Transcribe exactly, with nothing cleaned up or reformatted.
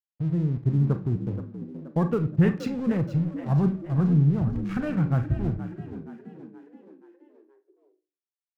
선생님이 드린 적도 있어요. 어떤 제 친구네 진, 아버, 아버님이요 산에 가가지고